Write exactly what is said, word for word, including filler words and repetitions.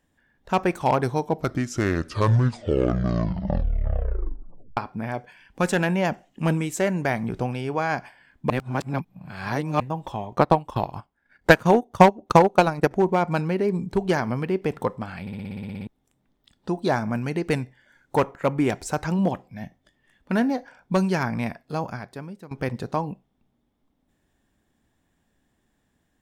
ถ้าไปขอเดี๋ยวเขาก็ปฏิเสธฉันไม่ขอเลยปรับนะครับเพราะฉะนั้นเนี่ยมันมีเส้นแบ่งอยู่ตรงนี้ว่าในมัดนำหายเงินต้องขอก็ต้องขอแต่เขาเขาเขากำลังจะพูดว่ามันไม่ได้ทุกอย่างมันไม่ได้เป็นกฎหมายทุกอย่างมันไม่ได้เป็นกฎระเบียบซะทั้งหมดนะเพราะนั้นเนี่ยบางอย่างเนี่ยเราอาจจะไม่จำเป็นจะต้อง